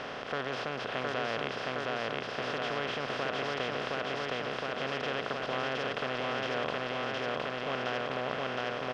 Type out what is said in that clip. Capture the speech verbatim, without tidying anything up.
Ferguson's anxieties, anxieties, situation flatly stated, flatly stated, energetic replies of Kennedy and Joe, Kennedy and Joe, one night more, one night more.